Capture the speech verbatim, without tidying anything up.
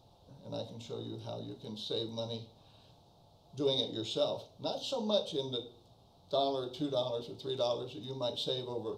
and I can show you how you can save money doing it yourself. Not so much in the dollar, two dollars, or three dollars that you might save over